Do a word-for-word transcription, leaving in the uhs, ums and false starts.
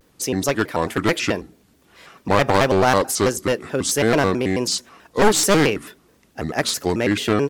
seems like a contradiction. My Bible app says that Hosanna means, "Oh, save!" An exclamation